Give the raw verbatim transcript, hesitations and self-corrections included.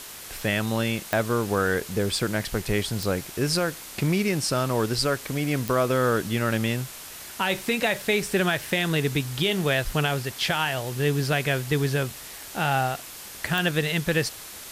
family ever where there's certain expectations, like this is our comedian son or this is our comedian brother, or you know what I mean? I think I faced it in my family to begin with when I was a child. It was like a there was a uh, kind of an impetus